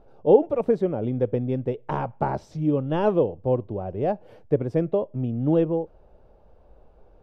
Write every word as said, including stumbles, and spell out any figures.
o un profesional independiente apasionado por tu área, te presento mi nuevo